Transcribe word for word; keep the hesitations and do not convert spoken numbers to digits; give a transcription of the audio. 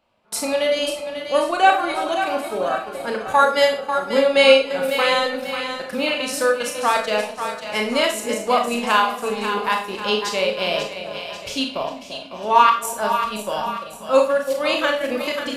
opportunity, or whatever you're looking for, an apartment, a roommate, a friend, a community service project, and this is what we have for you at the H A A. People, lots of people, over three hundred fifty